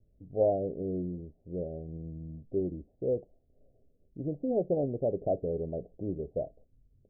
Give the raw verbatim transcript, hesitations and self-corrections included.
y is um, thirty-six. You can see how someone without a calculator might screw this up.